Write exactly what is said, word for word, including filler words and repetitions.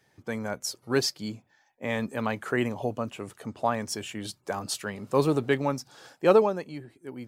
something that's risky? And am I creating a whole bunch of compliance issues downstream? Those are the big ones. The other one that you that we